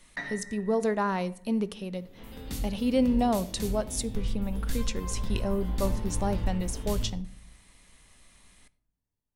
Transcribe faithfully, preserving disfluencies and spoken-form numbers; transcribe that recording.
His bewildered eyes indicated that he didn't know to what superhuman creatures he owed both his life and his fortune.